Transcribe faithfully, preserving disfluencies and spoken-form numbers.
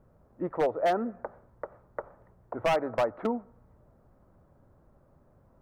equals n divided by two.